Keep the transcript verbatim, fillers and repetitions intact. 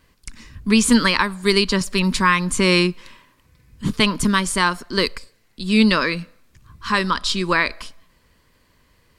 recently I've really just been trying to think to myself, look, you know how much you work.